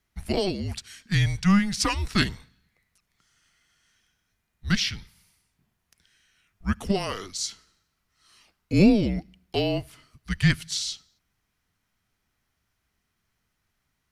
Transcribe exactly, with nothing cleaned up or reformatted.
involved in doing something. Mission requires all of the gifts